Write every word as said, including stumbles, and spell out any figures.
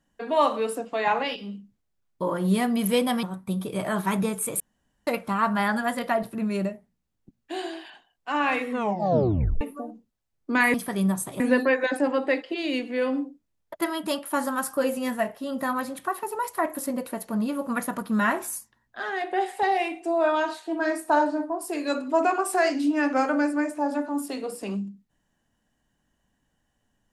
Foi boa, viu? Você foi além. Olha, me veio na mente. Ela tem que. Ela vai descer- acertar, mas ela não vai acertar de primeira. Ai, mas Eu falei, nossa, eu, depois dessa eu vou ter que ir, viu? eu também tenho que fazer umas coisinhas aqui, então a gente pode fazer mais tarde, se você ainda estiver disponível, conversar um pouquinho mais. Ai, perfeito. Eu acho que mais tarde eu consigo. Eu vou dar uma saidinha agora, mas mais tarde eu consigo, sim.